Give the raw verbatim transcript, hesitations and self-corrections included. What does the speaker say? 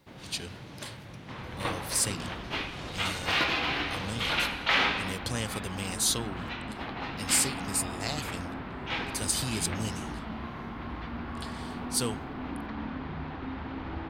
picture of Satan and a man, and they're playing for the man's soul, and Satan is laughing because he is winning. So